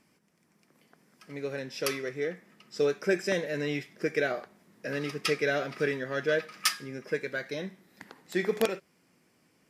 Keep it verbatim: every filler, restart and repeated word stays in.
Let me go ahead and show you right here. So it clicks in and then you click it out. And then you can take it out and put it in your hard drive and you can click it back in. So you can put a